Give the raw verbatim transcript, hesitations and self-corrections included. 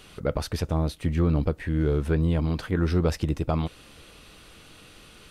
bah parce que certains studios n'ont pas pu euh, venir montrer le jeu parce qu'il n'était pas monté.